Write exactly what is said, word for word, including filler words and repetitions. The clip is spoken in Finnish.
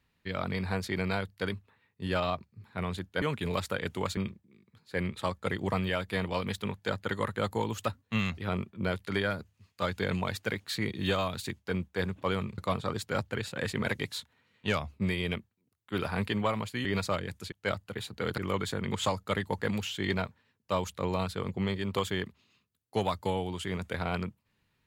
ja niin hän siinä näytteli. Ja hän on sitten jonkinlaista etua sen, sen salkkariuran jälkeen valmistunut teatterikorkeakoulusta mm. ihan näyttelijä taiteen maisteriksi ja sitten tehnyt paljon Kansallisteatterissa esimerkiksi. Joo. Niin kyllä hänkin varmasti siinä sai, että teatterissa töitä. Sillä oli se niin kuin salkkarikokemus siinä taustallaan. Se on kumminkin tosi kova koulu. Siinä tehdään